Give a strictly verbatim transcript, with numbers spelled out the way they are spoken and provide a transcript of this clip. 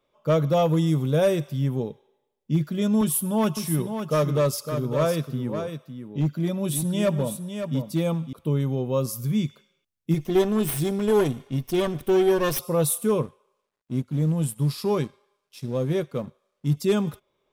когда выявляет его, и клянусь ночью, ночью когда скрывает, когда скрывает его, его, и клянусь и небом, небом и тем, кто его воздвиг, и клянусь землей и тем, кто ее распростер, и клянусь душой, человеком и тем,